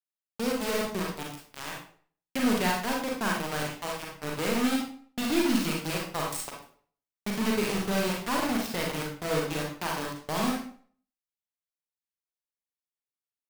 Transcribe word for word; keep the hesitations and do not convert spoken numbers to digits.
توضیح کرد که مجوز برنامه‌های مدرنی دیگه ویژگی خاص دارد. میتونه به ازای هر مشتری خرد یا سبازوان